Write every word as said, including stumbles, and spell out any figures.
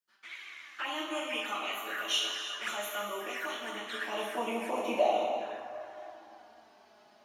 قلم رو روی کاغذ گذاشتم. میخواستم به او بفهمانم که کار فوری و فوتی دارم.